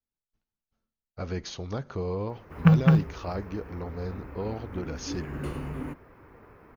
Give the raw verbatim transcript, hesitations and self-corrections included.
Avec son accord, Mala et Crag l'emmènent hors de la cellule.